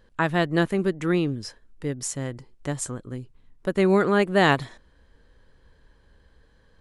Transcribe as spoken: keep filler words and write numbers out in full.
"I've had nothing but dreams," Bibbs said, desolately. "But they weren't like that."